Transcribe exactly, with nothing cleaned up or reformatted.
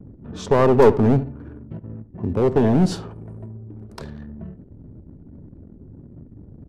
slotted opening on both ends.